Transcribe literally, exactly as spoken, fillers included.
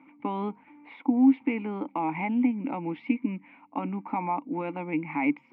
både skuespillet og handlingen og musikken, og nu kommer Wuthering Heights.